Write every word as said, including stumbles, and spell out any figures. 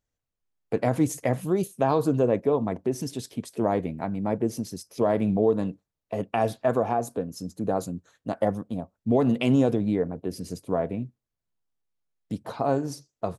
But every every thousand that I go, my business just keeps thriving. I mean, my business is thriving more than it as ever has been since two thousand. Not ever, you know, more than any other year, my business is thriving because of